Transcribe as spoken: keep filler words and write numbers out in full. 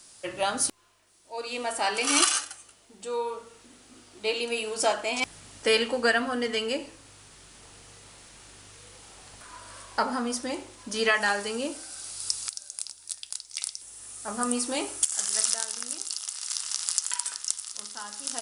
Grams. और ये मसाले हैं जो डेली में यूज़ आते हैं। तेल को गर्म होने देंगे। अब हम इसमें जीरा डाल देंगे। अब हम इसमें अदरक डाल देंगे और साथ ही